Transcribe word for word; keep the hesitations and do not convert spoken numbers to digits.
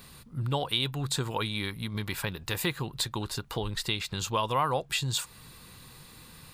not able to, or you, you maybe find it difficult to go to the polling station as well, there are options